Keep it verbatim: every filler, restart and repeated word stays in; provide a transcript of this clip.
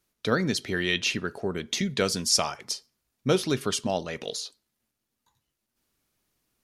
During this period, she recorded two dozen sides, mostly for small labels.